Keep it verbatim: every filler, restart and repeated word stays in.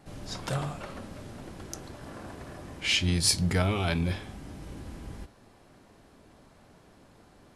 Stop. She's gone.